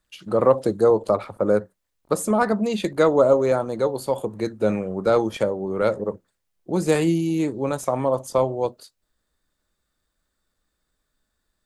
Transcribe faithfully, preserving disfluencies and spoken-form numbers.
جربت الجو بتاع الحفلات، بس ما عجبنيش الجو قوي، يعني جو صاخب جدا ودوشة ورق وزعيق وناس عمالة تصوت.